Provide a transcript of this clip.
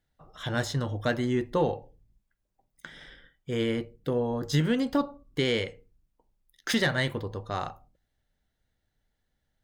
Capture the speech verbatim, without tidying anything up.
話の他で言うと、えー、っと、自分にとって苦じゃないこととか、